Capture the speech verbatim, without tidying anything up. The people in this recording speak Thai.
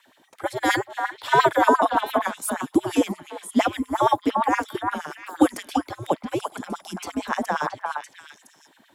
เพราะฉะนั้นถ้าเราเอามันฝรั่งใส่ตู้เย็นแล้วมันงอกเป็นรากขึ้นมาควรจะทิ้งทั้งหมดไม่ควรเอามากินใช่ไหมคะอาจารย์